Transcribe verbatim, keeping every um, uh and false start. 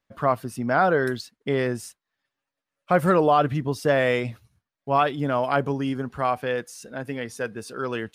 prophecy matters is I've heard a lot of people say, well, you know, I believe in prophets. And I think I said this earlier